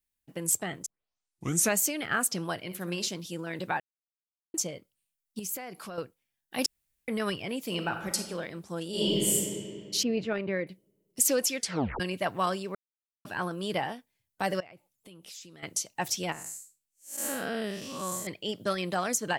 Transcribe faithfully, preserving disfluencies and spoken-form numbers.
been spent. When Sassoon asked him what information he learned about it, he said, quote, "I don't remember knowing anything about particular employees." She rejoined, "So it's your testimony that while you were of Alameda," by the way, I think she meant F T S, uh, an eight billion dollars without